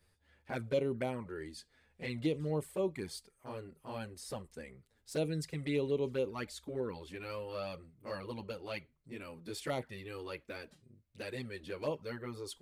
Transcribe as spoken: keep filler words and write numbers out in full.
have better boundaries, and get more focused on, on something. Sevens can be a little bit like squirrels, you know, um, or a little bit like, you know, distracted, you know, like that, that image of, oh, there goes a squirrel.